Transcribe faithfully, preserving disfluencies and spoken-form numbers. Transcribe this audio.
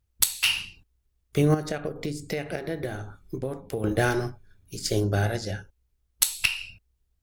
Pingo ocako tic tek adada bot pol dano i ceng baraca.